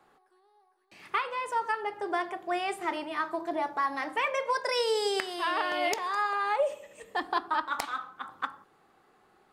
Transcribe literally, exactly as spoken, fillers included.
Hai guys, welcome back to Bucket List. Hari ini aku kedatangan Feby Putri. Hai. Hai.